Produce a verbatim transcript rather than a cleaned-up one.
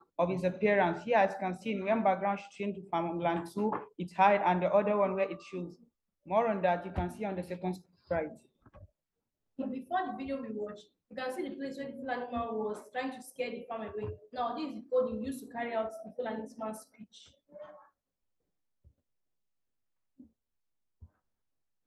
of his appearance. Here, as you can see, when background should change to farmland two, it's hide, and the other one where it shows. More on that, you can see on the second slide. So before the video we watched, you can see the place where the Fulani man was trying to scare the farm away. Now, this is the code he used to carry out the Fulani man's speech.